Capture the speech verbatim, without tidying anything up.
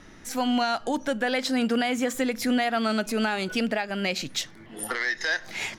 От далечна Индонезия селекционера на националния тим Драган Нешич. Здравейте!